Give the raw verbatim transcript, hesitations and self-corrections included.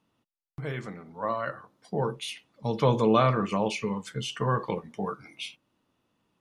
Haven and Rye are ports, although the latter is also of historical importance.